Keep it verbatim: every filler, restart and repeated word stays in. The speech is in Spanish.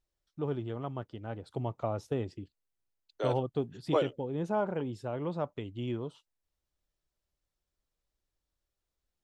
los eligieron las maquinarias, como acabaste de decir. Los Claro. otros, si te Bueno, pones a revisar los apellidos,